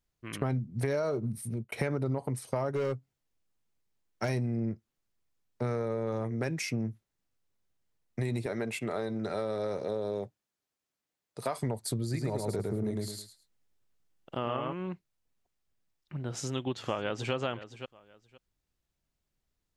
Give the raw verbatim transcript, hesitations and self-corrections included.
Hm. Ich meine, wer käme denn noch in Frage, ein äh, Menschen, nee, nicht ein Menschen, ein äh, äh, Drachen noch zu besiegen, außer, außer der, der Phönix? Ähm, das ist eine gute Frage. Also ich würde sagen,